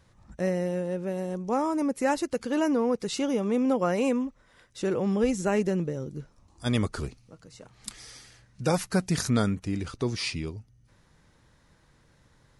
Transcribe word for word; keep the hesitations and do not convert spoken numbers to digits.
ובואו אני מציעה שתקריא לנו את השיר ימים נוראים של עומרי זיידנברג. אני מקריא. בבקשה. דווקא תכננתי לכתוב שיר